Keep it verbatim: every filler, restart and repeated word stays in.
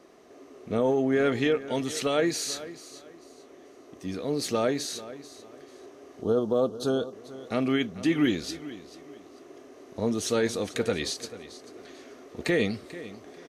Now we have here on the slice, it is on the slice, we have about uh, one hundred degrees on the slice of catalyst. Okay,